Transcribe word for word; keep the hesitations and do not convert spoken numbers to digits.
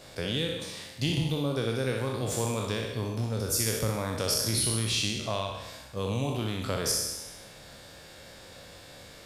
Din punctul meu de vedere, văd o formă de îmbunătățire permanentă a scrisului și a modului în care